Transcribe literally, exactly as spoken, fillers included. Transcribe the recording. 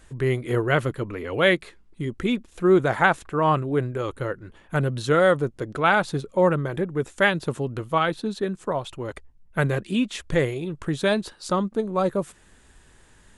Being irrevocably awake, you peep through the half-drawn window-curtain, and observe that the glass is ornamented with fanciful devices in frostwork, and that each pane presents something like a